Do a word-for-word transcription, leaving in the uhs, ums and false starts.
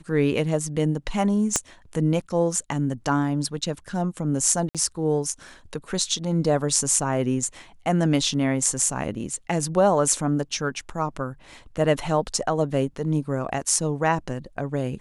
degree, it has been the pennies, the nickels, and the dimes which have come from the Sunday schools, the Christian Endeavor societies, and the missionary societies, as well as from the church proper, that have helped to elevate the Negro at so rapid a rate.